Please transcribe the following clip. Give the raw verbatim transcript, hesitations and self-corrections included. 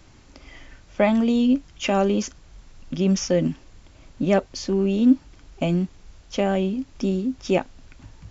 Franklin Charles Gimson Yap Su Yin and Chia Tee Chiak